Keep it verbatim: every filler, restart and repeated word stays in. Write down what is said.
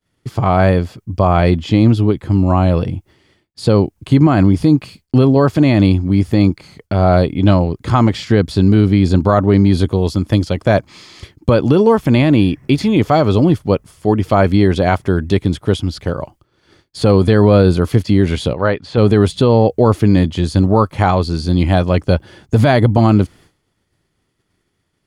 five by James Whitcomb Riley. So keep in mind, we think Little Orphan Annie, we think, uh, you know, comic strips and movies and Broadway musicals and things like that. But Little Orphan Annie, eighteen eighty-five was only, what, forty-five years after Dickens' Christmas Carol. So there was, or fifty years or so, right? So there were still orphanages and workhouses, and you had like the, the vagabond of